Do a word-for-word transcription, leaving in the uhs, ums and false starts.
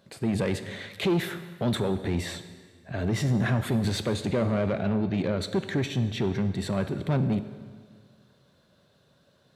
to these days. Keith, on to world peace. Uh, this isn't how things are supposed to go, however, and all the Earth's good Christian children decide that the planet needs